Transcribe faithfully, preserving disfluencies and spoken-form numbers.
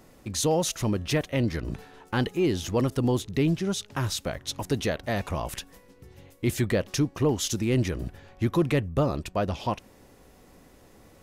exhaust from a jet engine and is one of the most dangerous aspects of the jet aircraft. If you get too close to the engine, you could get burnt by the hot